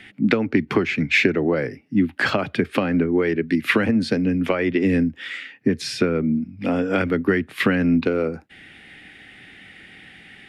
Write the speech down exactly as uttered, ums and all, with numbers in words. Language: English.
don't be pushing shit away. You've got to find a way to be friends and invite in. It's, um, I have a great friend, uh,